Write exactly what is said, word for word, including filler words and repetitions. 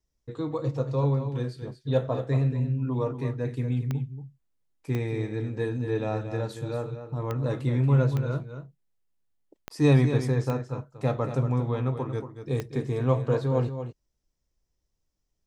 que bu- está todo a buen precio. Y aparte es en un lugar que es de aquí mismo, que del- del- de, la, de la ciudad, a ver, de aquí mismo de la ciudad. Sí, de mi P C, exacto. Que aparte es muy bueno porque este, tienen los precios